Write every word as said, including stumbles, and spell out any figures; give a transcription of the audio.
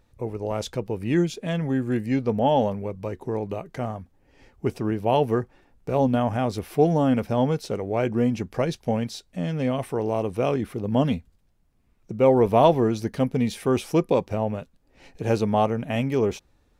over the last couple of years, and we reviewed them all on web bike world dot com. With the Revolver, Bell now has a full line of helmets at a wide range of price points, and they offer a lot of value for the money. The Bell Revolver is the company's first flip-up helmet. It has a modern angular